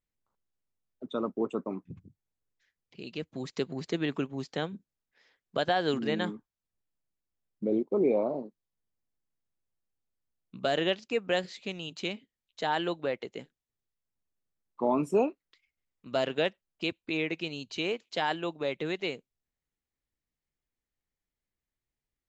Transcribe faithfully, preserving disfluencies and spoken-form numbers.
चलो पूछो तुम। ठीक है, पूछते पूछते बिल्कुल पूछते हम। बता जरूर देना। हम्म, बिल्कुल यार। बरगद के वृक्ष के नीचे चार लोग बैठे थे। कौन से? बरगद के पेड़ के नीचे चार लोग बैठे हुए थे।